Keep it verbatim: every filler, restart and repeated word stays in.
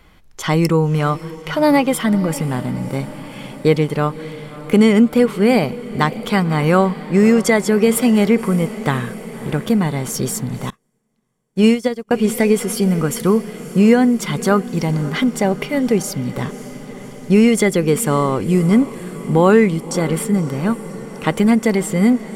자유로우며 편안하게 사는 것을 말하는데, 예를 들어 그는 은퇴 후에 낙향하여 유유자적의 생애를 보냈다, 이렇게 말할 수 있습니다. 유유자적과 비슷하게 쓸 수 있는 것으로 유연자적이라는 한자어 표현도 있습니다. 유유자적에서 유는 멀 유자를 쓰는데요, 같은 한자를 쓰는